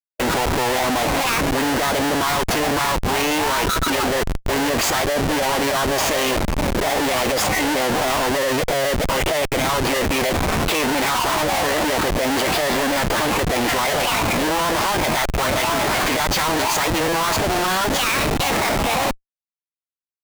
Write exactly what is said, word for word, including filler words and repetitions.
for a while, like, when you got into mile two and mile three, like, you know, were you excited? You know, when you obviously, well, you know, I guess, you know, uh, a really old, archaic analogy would be that cavemen have to hunt for, you know, for things, or cavemen have to hunt for things, right? Like, you were on the hunt at that point, like, did that challenge excite you in the last couple of miles? Yeah, it was good.